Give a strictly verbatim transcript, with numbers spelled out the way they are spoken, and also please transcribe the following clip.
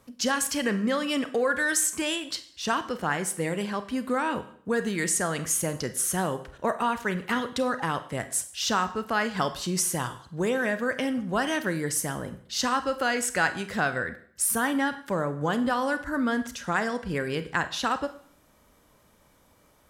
Just hit a million orders stage? Shopify's there to help you grow. Whether you're selling scented soap or offering outdoor outfits, Shopify helps you sell. Wherever and whatever you're selling, Shopify's got you covered. Sign up for a one dollar per month trial period at Shopify.